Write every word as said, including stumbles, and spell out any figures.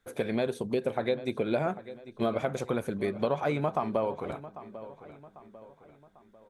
كاليماري صبيت الحاجات دي كلها. ما بحبش اكلها في البيت، بروح اي مطعم بقى واكلها.